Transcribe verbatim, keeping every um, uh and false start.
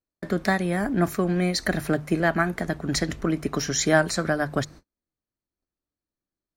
estatutària no feu més que reflectir la manca de consens politicosocial sobre la qüestió.